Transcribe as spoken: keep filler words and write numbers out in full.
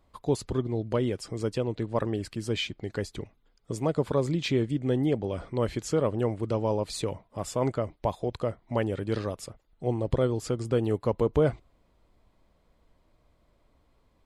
легко спрыгнул боец, затянутый в армейский защитный костюм. Знаков различия видно не было, но офицера в нем выдавало все – осанка, походка, манера держаться. Он направился к зданию ка пэ пэ,